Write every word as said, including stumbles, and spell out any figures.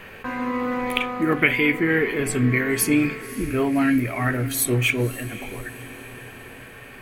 Your behavior is embarrassing. You'll learn the art of social intercourse.